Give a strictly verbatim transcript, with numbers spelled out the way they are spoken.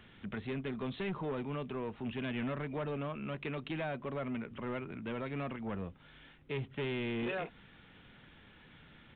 el presidente del Consejo o algún otro funcionario, no recuerdo, no no es que no quiera acordarme, de verdad que no recuerdo. Este... Yeah.